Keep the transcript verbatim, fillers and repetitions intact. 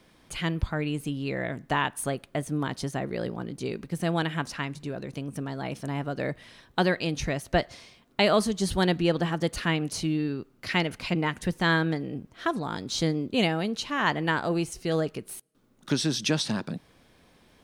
ten parties a year, that's like as much as I really want to do, because I want to have time to do other things in my life, and I have other other interests. But I also just want to be able to have the time to kind of connect with them and have lunch and, you know, and chat, and not always feel like it's... Because this just happened.